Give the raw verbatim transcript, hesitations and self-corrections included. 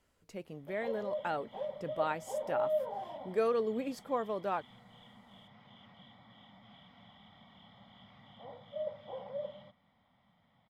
Taking very little out to buy stuff. Go to louise corville dot com.